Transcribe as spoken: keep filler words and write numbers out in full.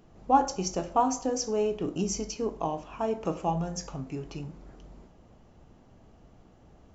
What is the fastest way to Institute of High Performance Computing?